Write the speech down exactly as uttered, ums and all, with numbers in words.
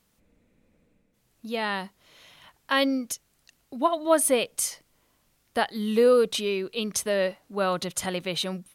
Yeah. And what was it that lured you into the world of television?